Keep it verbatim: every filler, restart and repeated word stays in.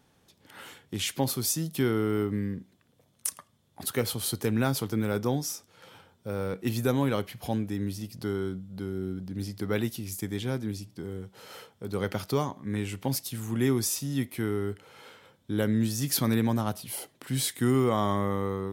Et je pense aussi que, en tout cas sur ce thème-là, sur le thème de la danse, euh, évidemment, il aurait pu prendre des musiques de, de, des musiques de ballet qui existaient déjà, des musiques de, de répertoire, mais je pense qu'il voulait aussi que la musique soit un élément narratif, plus que un,